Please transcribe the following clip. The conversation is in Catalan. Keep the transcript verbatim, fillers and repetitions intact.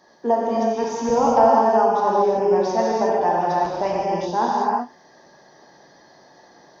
L'administració ha de donar un servei universal i, per tant, respectar i impulsar